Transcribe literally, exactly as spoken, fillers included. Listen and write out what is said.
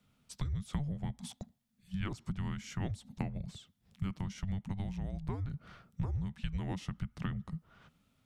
з теми цього випуску. Я сподіваюся, що вам сподобалось. Для того, щоб ми продовжували далі, нам необхідна ваша підтримка.